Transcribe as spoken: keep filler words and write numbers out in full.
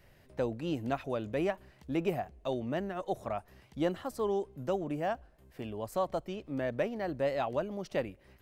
توجيه نحو البيع لجهة أو منع أخرى ينحصر دورها في الوساطة ما بين البائع والمشتري